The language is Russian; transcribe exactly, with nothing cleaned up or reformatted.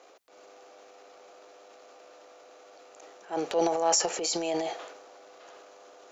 Антон Власов «Измены».